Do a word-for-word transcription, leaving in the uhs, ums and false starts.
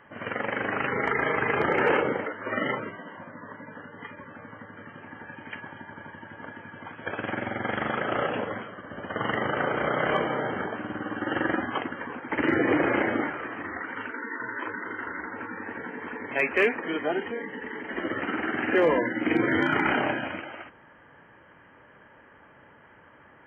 Take two? Good attitude? Sure.